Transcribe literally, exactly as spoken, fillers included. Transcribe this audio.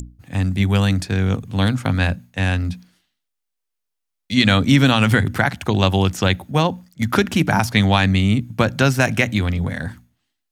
and be willing to learn from it. And, you know, even on a very practical level, it's like, well, you could keep asking why me, but does that get you anywhere?